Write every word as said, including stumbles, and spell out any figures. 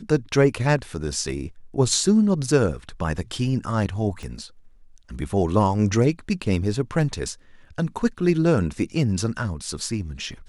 that Drake had for the sea was soon observed by the keen-eyed Hawkins, and before long Drake became his apprentice and quickly learned the ins and outs of seamanship.